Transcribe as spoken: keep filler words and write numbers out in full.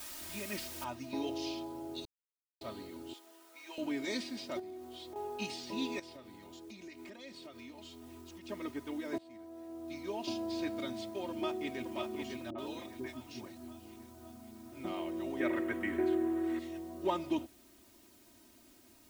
tienes a Dios, y a Dios, y obedeces a Dios, y sigues a Dios, y le crees a Dios, escúchame lo que te voy a decir. Dios se transforma en el patrocinador de tu sueño. No, yo voy a repetir eso. Cuando